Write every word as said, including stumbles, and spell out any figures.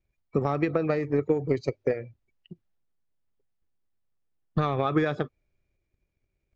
तो वहां भी अपन भाई तेरे को भेज सकते हैं। हाँ वहां भी जा सकते।